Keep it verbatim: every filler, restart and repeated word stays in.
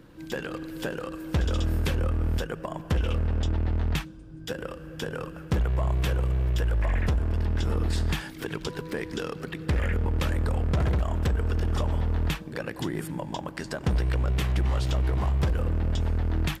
Fed up, fed up, fed up, fed up, fed up, I'm fed up. Fed up, fed up, fed up, I'm fed up, fed up, I'm fed up with the drugs. Fed up with the fake love, with the gun in my brain, go bang, I'm fed up with the drama. Gotta grieve my mama, cause I don't think I'm gonna live too much longer, I'm fed up.